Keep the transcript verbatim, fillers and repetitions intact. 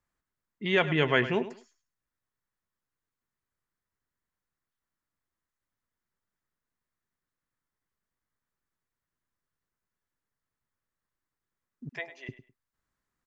E a Bia vai junto? Entendi.